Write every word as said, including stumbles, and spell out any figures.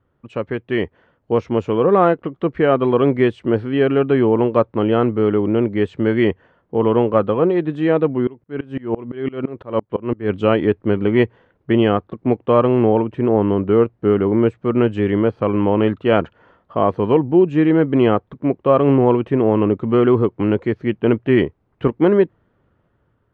çap etdi. Goşmaçylara laýyklykda piýadalaryň geçmesi ýerlerde ýoluň gatnalýan böleginden geçmegi, olaryň gadagan edici ýa-da buyruk berici ýol belgileriniň talaplaryny berjay etmediligi biniatlyk mukdarynyň nol бүтүn ondan dört bölegi möçberine jerime salynmagyny iltýär. Hasodol bu jerime biniatlyk mukdarynyň nol бүтүn ondan iki bölegi hökmüne kesgitlenipdi. Türkmen